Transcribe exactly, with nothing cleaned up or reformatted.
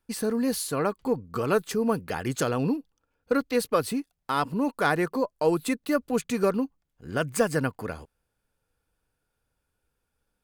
मानिसहरूले सडकको गलत छेउमा गाडी चलाउनु र त्यसपछि आफ्नो कार्यको औचित्य पुष्टि गर्नु लज्जाजनक कुरा हो।